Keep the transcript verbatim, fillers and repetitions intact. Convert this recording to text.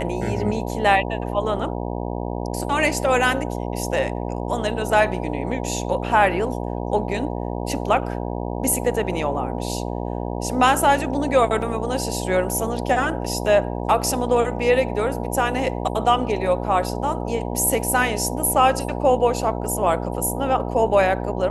Hani Hı hı. yirmi ikilerde falanım. Sonra işte öğrendik işte onların özel bir günüymüş. O, her yıl o gün çıplak bisiklete biniyorlarmış. Şimdi ben sadece bunu gördüm ve buna şaşırıyorum. Sanırken işte akşama doğru bir yere gidiyoruz. Bir tane adam geliyor karşıdan. yetmiş seksen yaşında, sadece kovboy şapkası var kafasında ve kovboy ayakkabıları